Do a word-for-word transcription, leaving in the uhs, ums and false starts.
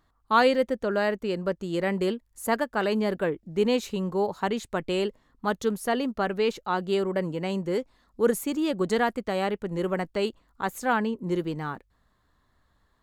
ஆயிரத்து தொள்ளாயிரத்து எண்பத்தி இரண்டில் சக கலைஞர்கள் தினேஷ் ஹிங்கோ, ஹரிஷ் பட்டேல் மற்றும் சலீம் பர்வேஸ் ஆகியோருடன் இணைந்து ஒரு சிறிய குஜராத்தி தயாரிப்பு நிறுவனத்தை அஸ்ரானி நிறுவினார்.